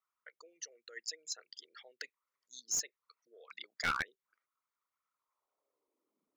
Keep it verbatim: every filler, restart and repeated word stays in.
公眾對精神健康的意識和了解。